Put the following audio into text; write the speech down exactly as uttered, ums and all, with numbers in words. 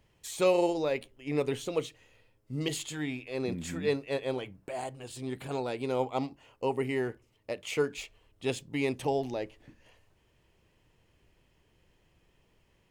so like you know, there's so much mystery and intri- mm-hmm. and, and and like badness, and you're kind of like you know, I'm over here at church just being told like.